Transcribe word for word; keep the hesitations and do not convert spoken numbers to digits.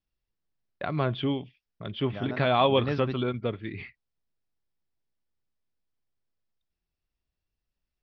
يا عم هنشوف. هنشوف يعني فليك انا هيعوض خسارة بنسبة الانتر فيه.